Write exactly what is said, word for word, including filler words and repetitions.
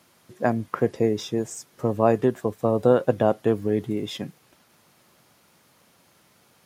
and Cretaceous provided for further adaptive radiation.